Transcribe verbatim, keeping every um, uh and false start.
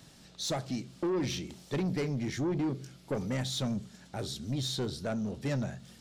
Só que hoje, trinta e um de julho, começam as missas da novena